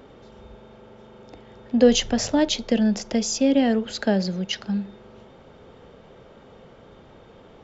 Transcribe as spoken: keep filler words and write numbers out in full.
дочь посла четырнадцатая серия русская озвучка